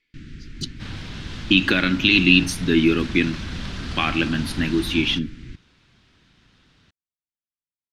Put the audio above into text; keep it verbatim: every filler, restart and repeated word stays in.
He currently leads the European Parliament's negotiation.